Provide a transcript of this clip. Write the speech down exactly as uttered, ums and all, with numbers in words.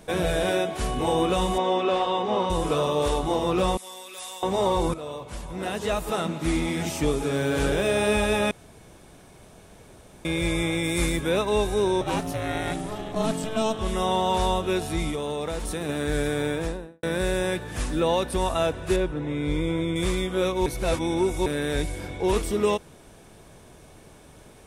مولا مولا مولا مولا مولا نجفم دیر شده به عقوبت اطلقنا به زیارتک لا تعذبنی به استبوقک اطلق